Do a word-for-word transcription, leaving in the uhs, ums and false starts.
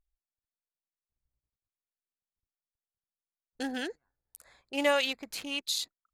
Mhm. You know, you could teach